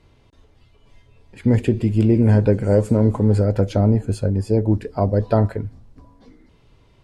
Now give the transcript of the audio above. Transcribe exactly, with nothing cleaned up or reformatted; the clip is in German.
Ich möchte die Gelegenheit ergreifen, um Kommissar Tajani für seine sehr gute Arbeit danken.